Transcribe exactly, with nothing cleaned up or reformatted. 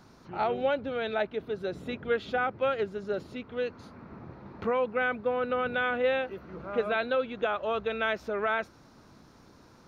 Mm-hmm. I'm wondering, like, if it's a secret shopper. Is this a secret program going on out here? Because I know you got organized harassment.